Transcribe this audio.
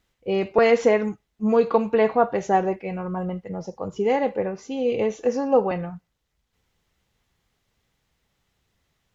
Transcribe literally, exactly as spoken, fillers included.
eh, puede ser muy complejo a pesar de que normalmente no se considere, pero sí, es, eso es lo bueno.